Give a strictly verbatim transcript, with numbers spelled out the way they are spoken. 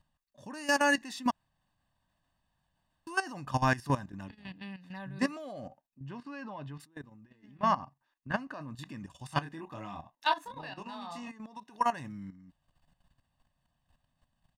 これやられてしまう。ジョス・ウェイドンかわいそうやんってなる。うんうん、なる。でもジョス・ウェイドンはジョス・ウェイドンで、うん、今なんかの事件で干されてるから、あ、そうやな。どの道戻ってこられへん。